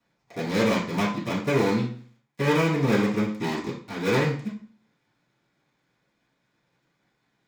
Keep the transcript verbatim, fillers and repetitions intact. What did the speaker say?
come erano chiamati i pantaloni, erano di modello francese, aderenti